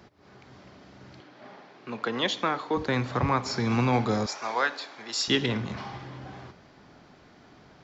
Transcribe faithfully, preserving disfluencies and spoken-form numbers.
Ну, конечно, охота информации много основать весельями.